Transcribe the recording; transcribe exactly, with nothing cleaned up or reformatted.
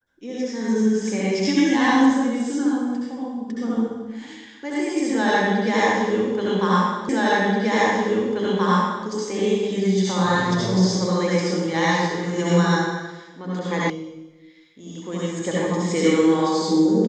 E as Casas do Sketch, que legal, não sabia disso não, muito bom, muito bom. Mas é isso, Eduardo, obrigada, viu, pelo papo. Eduardo, obrigada, viu, pelo papo. Gostei aqui da gente falar, a gente começou falando aí sobre viagem, depois deu uma uma trocadinha e coisas que aconteceram no nosso mundo.